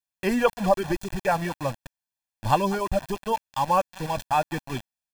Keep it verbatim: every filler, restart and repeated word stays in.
এইরকম ভাবে বেঁচে থেকে আমিও ক্লান্ত। ভালো হয়ে ওঠার জন্য আমার তোমার সাহায্যের প্রয়োজন।